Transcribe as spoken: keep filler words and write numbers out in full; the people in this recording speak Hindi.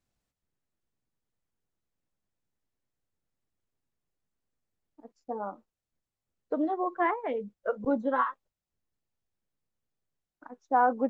अच्छा, तुमने वो खाया है गुजरात? अच्छा,